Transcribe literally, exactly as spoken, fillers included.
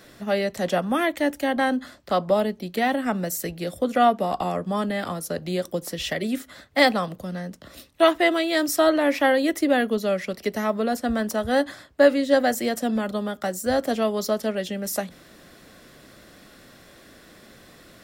های تجمع حرکت کردند تا بار دیگر همبستگی خود را با آرمان آزادی قدس شریف اعلام کنند. راهپیمایی امسال در شرایطی برگزار شد که تحولات منطقه به ویژه وضعیت مردم غزه، تجاوزات رژیم صهیونیستی